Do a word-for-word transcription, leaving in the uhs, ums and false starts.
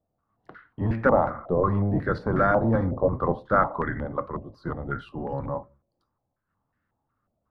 Il tratto indica se l'aria incontra ostacoli nella produzione del suono.